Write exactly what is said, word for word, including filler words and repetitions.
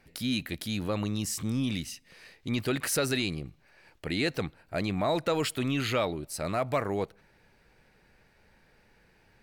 Такие, какие вам и не снились. И не только со зрением. При этом они мало того, что не жалуются, а наоборот